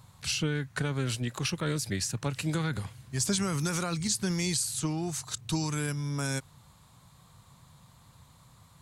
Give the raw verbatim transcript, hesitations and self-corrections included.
przy krawężniku, szukając miejsca parkingowego. Jesteśmy w newralgicznym miejscu, w którym